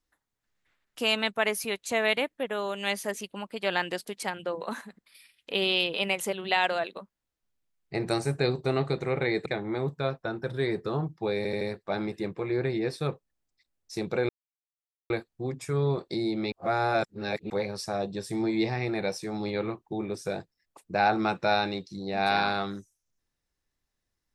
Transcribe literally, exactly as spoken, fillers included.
que me pareció chévere, pero no es así como que yo la ando escuchando eh, en el celular o algo. Entonces, ¿te gusta uno que otro reggaetón? Que a mí me gusta bastante el reggaetón, pues para mi tiempo libre y eso, siempre lo escucho y me va, pues, o sea, yo soy muy vieja generación, muy old school, o sea, Dálmata, Nicky Ya. Jam,